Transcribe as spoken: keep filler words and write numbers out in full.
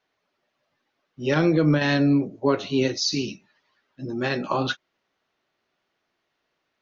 The younger man what he had seen, and the man asked